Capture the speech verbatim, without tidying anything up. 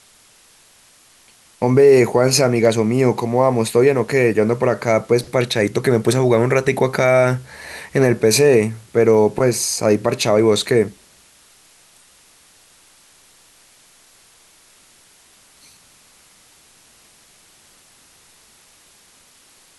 Hombre, Juanse, amigazo mío, ¿cómo vamos? ¿Todo bien o qué? Yo ando por acá, pues, parchadito, que me puse a jugar un ratico acá en el P C, pero, pues, ahí parchado, ¿y vos qué?